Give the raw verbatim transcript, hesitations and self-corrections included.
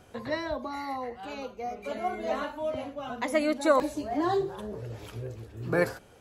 Asa YouTube. Best.